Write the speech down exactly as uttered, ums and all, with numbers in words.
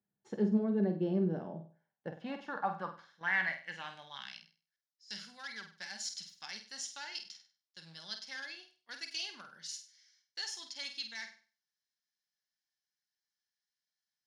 This is more than a game, though. The future of the planet is on the line. So who are your best to fight this fight? The military or the gamers? This will take you back